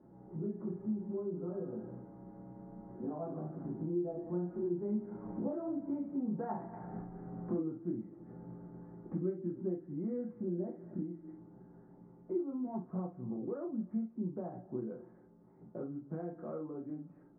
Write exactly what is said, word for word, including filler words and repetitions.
We could see one guy. You know, I'd like to continue that question and say, what are we taking back from the feast to make this next year to the next feast even more profitable? What are we taking back with us as we pack our luggage